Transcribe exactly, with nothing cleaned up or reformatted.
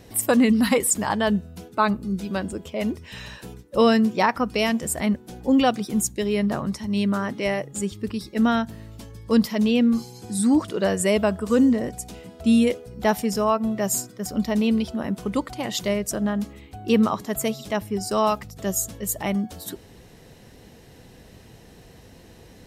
von den meisten anderen Banken, die man so kennt. Und Jakob Berndt ist ein unglaublich inspirierender Unternehmer, der sich wirklich immer Unternehmen sucht oder selber gründet, die dafür sorgen, dass das Unternehmen nicht nur ein Produkt herstellt, sondern eben auch tatsächlich dafür sorgt, dass es ein